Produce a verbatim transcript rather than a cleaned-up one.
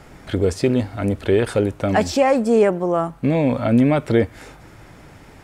пригласили, они приехали там. А чья идея была? Ну, аниматоры